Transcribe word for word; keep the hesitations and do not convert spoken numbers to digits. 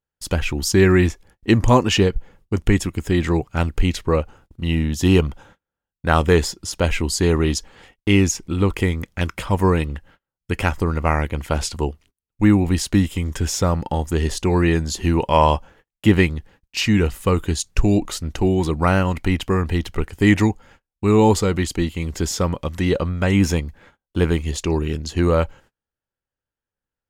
special series in partnership with Peterborough Cathedral and Peterborough Museum. Now, this special series is looking and covering the Catherine of Aragon Festival. We will be speaking to some of the historians who are giving Tudor-focused talks and tours around Peterborough and Peterborough Cathedral. We'll also be speaking to some of the amazing living historians who are